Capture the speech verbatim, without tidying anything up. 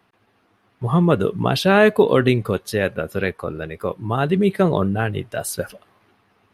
މުޙައްމަދު މަޝާއިކު އޮޑިން ކޮއްޗެއަށް ދަތުރެއް ކޮށްލަނިކޮށް މާލިމީކަން އޮންނާނީ ދަސްވެފަ